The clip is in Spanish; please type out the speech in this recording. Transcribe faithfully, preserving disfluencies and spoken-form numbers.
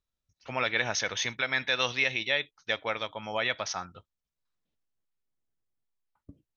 ¿Cómo la quieres hacer? ¿O simplemente dos días y ya, y de acuerdo a cómo vaya pasando?